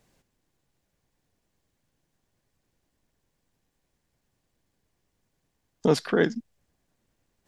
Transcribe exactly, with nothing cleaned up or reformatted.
That's crazy.